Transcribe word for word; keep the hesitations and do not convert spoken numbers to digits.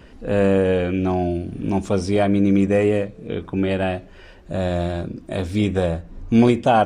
uh, não, não fazia a mínima ideia como era uh, a vida militar